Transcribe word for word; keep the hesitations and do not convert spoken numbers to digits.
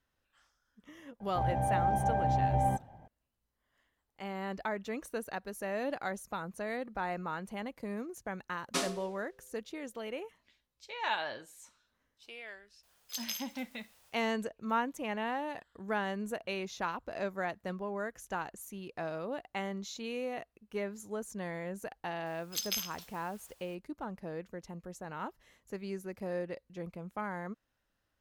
Well, it sounds delicious. And our drinks this episode are sponsored by Montana Coombs from at Thimbleworks. So cheers, lady. Cheers. Cheers. And Montana runs a shop over at thimbleworks dot co, and she gives listeners of the podcast a coupon code for ten percent off. So if you use the code DRINKANDFARM,